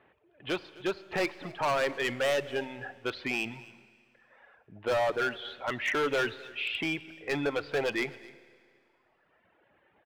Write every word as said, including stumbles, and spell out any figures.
just just take some time and imagine the scene. The, there's, I'm sure there's sheep in the vicinity.